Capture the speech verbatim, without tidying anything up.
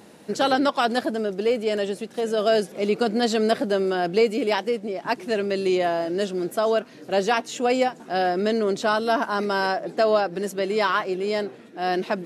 ان شاء الله نقعد نخدم بلادي. انا جو سوي تري هوروز اللي كنت نجم نخدم بلادي اللي عطيتني اكثر من اللي نجم نتصور. رجعت شويه منه ان شاء الله، اما توا بالنسبه لي عائليا نحب